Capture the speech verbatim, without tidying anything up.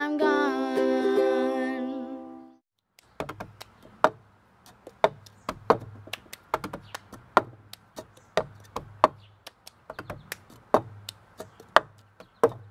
I'm gone.